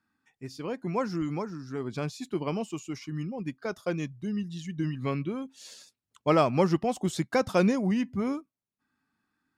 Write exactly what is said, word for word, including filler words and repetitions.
Et c'est vrai que moi, je, moi je, je- j'insiste vraiment sur ce cheminement des quatre années deux mille dix-huit-deux mille vingt-deux. Voilà, moi je pense que ces quatre années où il peut